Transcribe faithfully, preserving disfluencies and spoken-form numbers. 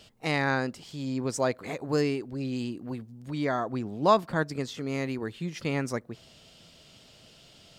And he was like, hey, we we we we are we love Cards Against Humanity. We're huge fans. Like we